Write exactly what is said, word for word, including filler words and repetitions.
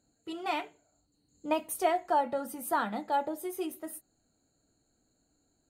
പിന്നെ next kurtosis ആണ്. Kurtosis is the